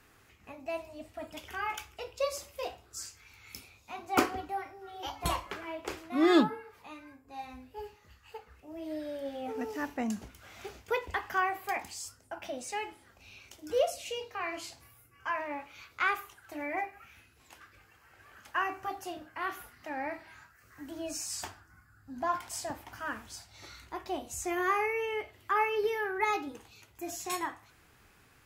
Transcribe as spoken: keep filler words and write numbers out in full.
And then you put the card, it just fits. And then we don't need that right now. Mm. And then we... What happened? Put a car first. Okay, so these three cars are after, are putting after these box of cars. Okay, so are you, are you ready to set up?